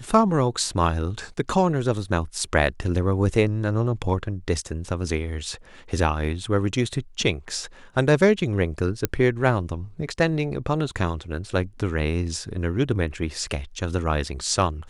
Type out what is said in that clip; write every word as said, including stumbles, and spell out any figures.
Farmer Oak smiled. The corners of his mouth spread till they were within an unimportant distance of his ears. His eyes were reduced to chinks, and diverging wrinkles appeared round them, extending upon his countenance like the rays in a rudimentary sketch of the rising sun.